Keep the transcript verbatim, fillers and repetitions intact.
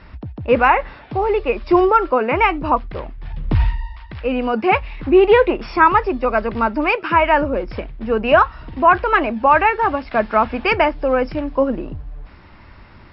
এবার কোহলিকে চুম্বন করলেন এক ভক্ত। এরই মধ্যে ভিডিওটি সামাজিক যোগাযোগ মাধ্যমে ভাইরাল হয়েছে, যদিও বর্তমানে বর্ডার গাভাস্কার ট্রফিতে ব্যস্ত রয়েছেন কোহলি।